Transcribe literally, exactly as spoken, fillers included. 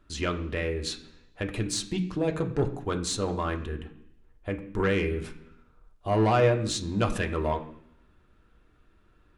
young days, and can speak like a book when so minded, and brave, a lion's nothing along